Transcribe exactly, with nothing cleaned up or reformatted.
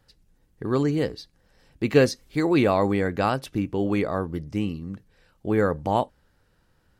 It really is. Because here we are, we are God's people, we are redeemed, we are bought,